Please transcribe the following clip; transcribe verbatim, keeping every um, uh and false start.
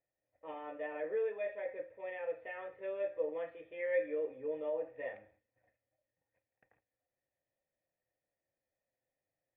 um, that I really wish I could point out a sound to it, but once you hear it, you'll, you'll know it's them.